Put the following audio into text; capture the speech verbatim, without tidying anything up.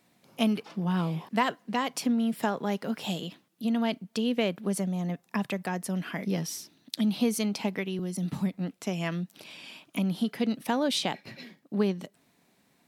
And wow, that, that to me felt like, okay, you know what? David was a man after God's own heart. Yes. And his integrity was important to him. And he couldn't fellowship with